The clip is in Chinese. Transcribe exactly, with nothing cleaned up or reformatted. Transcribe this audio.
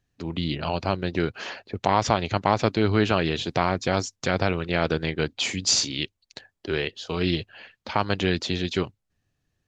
独立，然后他们就就巴萨，你看巴萨队徽上也是搭加加泰罗尼亚的那个区旗，对，所以他们这其实就